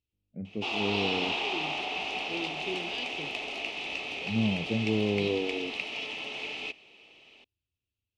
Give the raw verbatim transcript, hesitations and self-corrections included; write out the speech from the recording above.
Entonces, ¿Con tu imagen? no, tengo